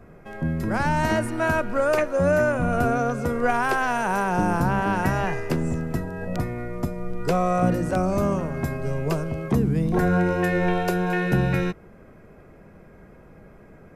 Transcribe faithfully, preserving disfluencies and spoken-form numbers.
Rise, my brothers, rise. God is on the wandering.